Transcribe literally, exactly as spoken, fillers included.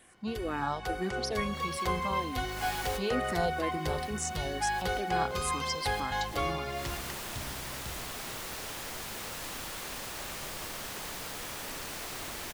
Meanwhile, the rivers are increasing in volume, being fed by the melting snows of their mountain sources far to the north.